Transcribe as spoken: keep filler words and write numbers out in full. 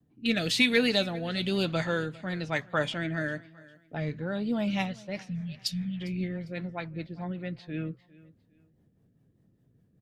You know, she really doesn't wanna do it, but her friend is, like, pressuring her, like, "Girl, you ain't had sex in two hundred years," and it's like, "Bitch, it's only been two."